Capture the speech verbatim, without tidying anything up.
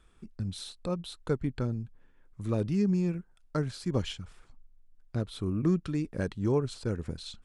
and Stabskapitan Vladimir Artsibashev. Absolutely at your service.